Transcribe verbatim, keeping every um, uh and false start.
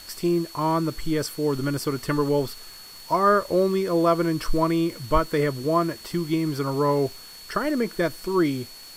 sixteen on the P S four. The Minnesota Timberwolves are only eleven and twenty, but they have won two games in a row, trying to make that three